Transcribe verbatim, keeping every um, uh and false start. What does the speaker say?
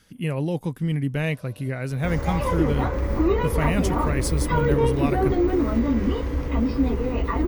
you know, a local community bank like you guys, and having come through the, the financial crisis when there was a lot of...